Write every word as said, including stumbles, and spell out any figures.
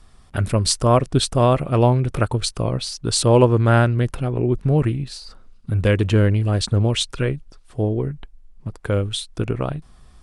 And from star to star along the track of stars, the soul of a man may travel with more ease, and there the journey lies no more straight forward, but curves to the right.